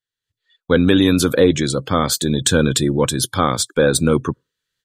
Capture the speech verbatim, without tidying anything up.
When millions of ages are past in eternity, what is past bears no proportion